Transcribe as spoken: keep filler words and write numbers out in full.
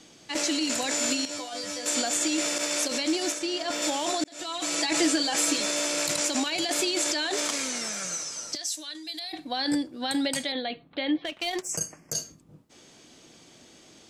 Actually what we call it as lassi. So when you see a foam on the top, that is a lassi. So my lassi is done. Just one minute, one one minute and like ten seconds.